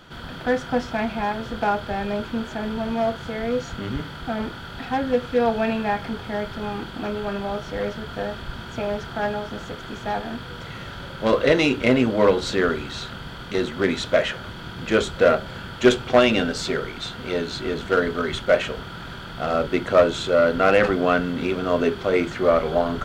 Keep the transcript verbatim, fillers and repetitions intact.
The first question I have is about the nineteen seventy-one World Series. Mm-hmm. um, how did it feel winning that compared to when you won the World Series with the Saint Louis Cardinals in sixty-seven? Well, any any World Series is really special. Just uh, just playing in the series is is very very special uh, because uh, not everyone, even though they play throughout a long